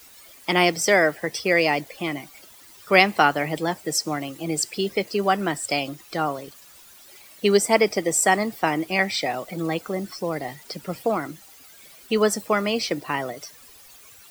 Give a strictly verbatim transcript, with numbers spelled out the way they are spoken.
and I observe her teary-eyed panic. Grandfather had left this morning in his P fifty-one Mustang, Dolly. He was headed to the Sun and Fun Air Show in Lakeland, Florida, to perform. He was a formation pilot.